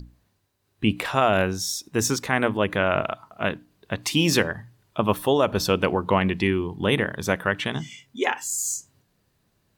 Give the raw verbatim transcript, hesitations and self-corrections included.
because this is kind of like a, a a teaser of a full episode that we're going to do later. Is that correct, Shannon? Yes.